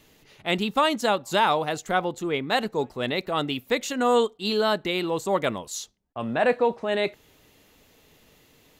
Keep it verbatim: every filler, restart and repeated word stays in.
And he finds out Zhao has traveled to a medical clinic on the fictional Isla de los Órganos. A medical clinic